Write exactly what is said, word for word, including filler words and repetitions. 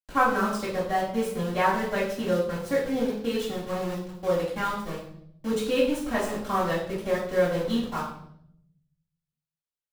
prognostic of that hissing gathered by Tito from certain indications when he was before the council, which gave his present conduct the character of an epoch.